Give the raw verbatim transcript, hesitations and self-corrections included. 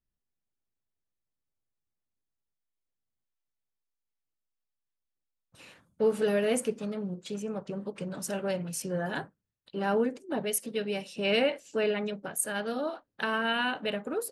Uf, la verdad es que tiene muchísimo tiempo que no salgo de mi ciudad. La última vez que yo viajé fue el año pasado a Veracruz,